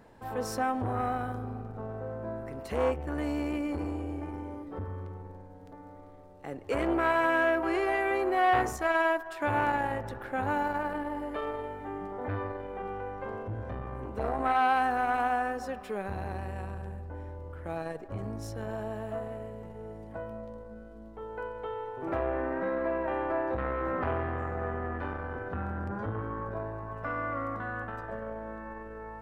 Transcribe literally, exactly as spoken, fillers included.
For someone who can take the lead, and in my weariness I've tried to cry, and though my eyes are dry, I've cried inside.